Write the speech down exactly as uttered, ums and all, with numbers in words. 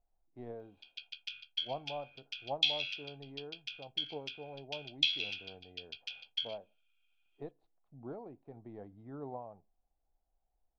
is one month, one month during the year. Some people it's only one weekend during the year, but it really can be a year-long